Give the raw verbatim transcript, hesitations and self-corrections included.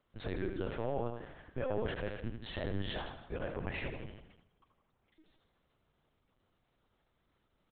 så i løbet af foråret med overskriften Salmelser ved reformationen.